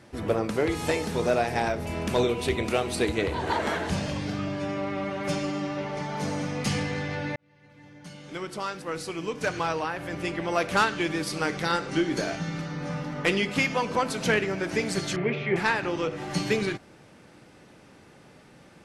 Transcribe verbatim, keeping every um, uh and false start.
But I'm very thankful that I have my little chicken drumstick here. And there were times where I sort of looked at my life and thinking, well, I can't do this and I can't do that. And you keep on concentrating on the things that you wish you had, or the things that